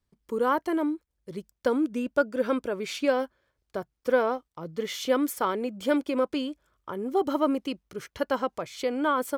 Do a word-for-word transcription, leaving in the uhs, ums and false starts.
पुरातनं रिक्तं दीपगृहं प्रविश्य, तत्र अदृश्यं सान्निध्यं किमपि अन्वभवमिति पृष्ठतः पश्यन् आसम्।